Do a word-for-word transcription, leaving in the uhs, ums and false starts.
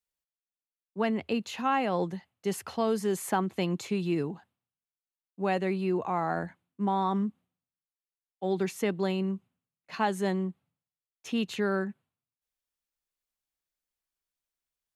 When a child discloses something to you, whether you are mom, older sibling, cousin, teacher,